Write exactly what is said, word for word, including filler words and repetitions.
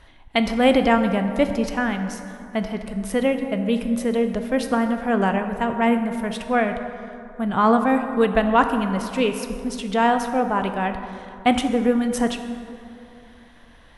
and laid it down again fifty times, and had considered and reconsidered the first line of her letter without writing the first word, when Oliver, who had been walking in the streets with Mister Giles for a bodyguard, entered the room in such